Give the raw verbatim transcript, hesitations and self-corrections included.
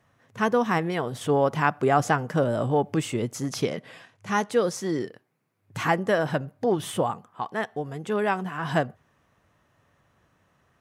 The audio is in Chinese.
他都还没有说他不要上课了或不学之前，他就是谈得很不爽。好，那我们就让他很